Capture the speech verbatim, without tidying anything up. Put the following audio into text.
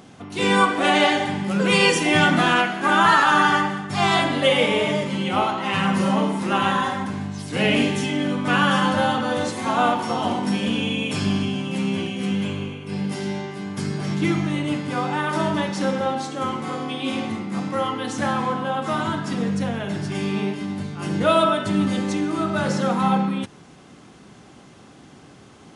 Cupid, please hear my cry and let your arrow fly straight to my lover's heart for me. Cupid, if your arrow makes a love strong for me, I promise I will love her to eternity. I know between the two of us a heart we